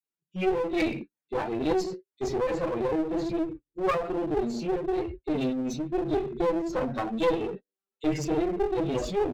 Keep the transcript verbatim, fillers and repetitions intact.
y donde la gerencia que se va a desarrollar entre el cuatro de diciembre en el municipio de Don Santander. Excelente mediación.